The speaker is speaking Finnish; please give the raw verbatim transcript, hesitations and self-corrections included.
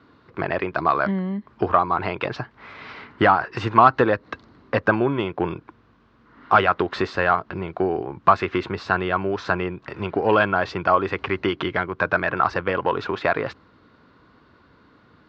menee rintamalle mm. uhraamaan henkensä. Ja sitten mä ajattelin, että, että mun niin kuin ajatuksissa ja niin kuin pasifismissani ja muussa niin, niin kuin olennaisinta oli se kritiikki ikään kuin tätä meidän asevelvollisuusjärjestelmää.